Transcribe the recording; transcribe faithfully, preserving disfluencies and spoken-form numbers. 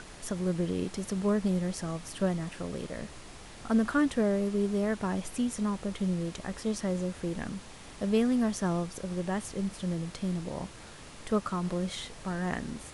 of liberty to subordinate ourselves to a natural leader. On the contrary, we thereby seize an opportunity to exercise our freedom, availing ourselves of the best instrument obtainable to accomplish our ends.